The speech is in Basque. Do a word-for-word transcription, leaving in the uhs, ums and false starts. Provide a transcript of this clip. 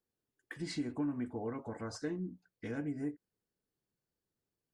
Krisi ekonomiko orokorraz gain, hedabideek